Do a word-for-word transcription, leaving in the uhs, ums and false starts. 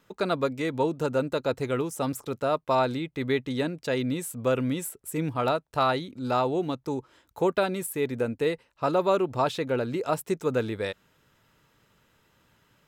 ಅಶೋಕನ ಬಗ್ಗೆ ಬೌದ್ಧ ದಂತಕಥೆಗಳು ಸಂಸ್ಕೃತ, ಪಾಲಿ, Tibetan, Chinese, Burmese, Sinhala, Thai, Lao ಮತ್ತು ಖೋಟಾನೀಸ್ ಸೇರಿದಂತೆ ಹಲವಾರು ಭಾಷೆಗಳಲ್ಲಿ ಅಸ್ತಿತ್ವದಲ್ಲಿವೆ.